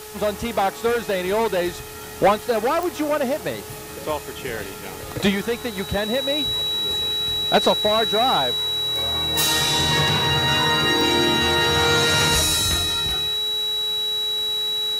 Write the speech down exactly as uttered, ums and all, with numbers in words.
On T-Box Thursday in the old days, once. Uh, why would you want to hit me? It's all for charity, John. Do you think that you can hit me? That's a far drive.